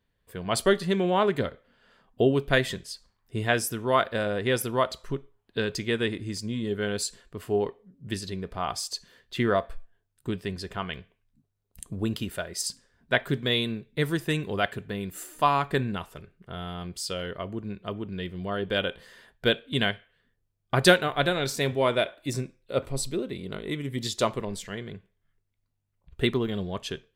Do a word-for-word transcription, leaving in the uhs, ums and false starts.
film. I spoke to him a while ago. All with patience. He has the right. Uh, he has the right to put uh, together his new year, Avernus, before visiting the past. Cheer up. Good things are coming. Winky face. That could mean everything, or that could mean fucking nothing. Um, so I wouldn't. I wouldn't even worry about it. But you know, I don't know. I don't understand why that isn't a possibility. You know, even if you just dump it on streaming, people are going to watch it.